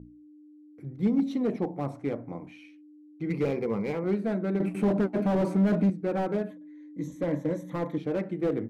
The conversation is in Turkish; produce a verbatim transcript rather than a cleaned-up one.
din için de çok baskı yapmamış gibi geldi bana. Yani o yüzden böyle bir sohbet havasında biz beraber isterseniz tartışarak gidelim.